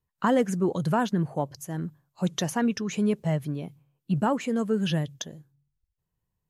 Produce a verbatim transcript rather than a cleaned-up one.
Alex był odważnym chłopcem, choć czasami czuł się niepewnie i bał się nowych rzeczy.